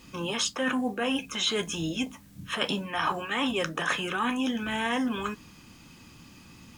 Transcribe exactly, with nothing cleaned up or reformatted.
يشتروا بيت جديد فإنهما يدخران المال من